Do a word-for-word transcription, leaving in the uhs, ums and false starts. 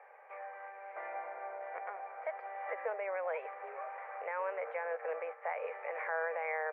Mm-mm. Sit. It's going to be a relief knowing that Jonah's going to be safe and her there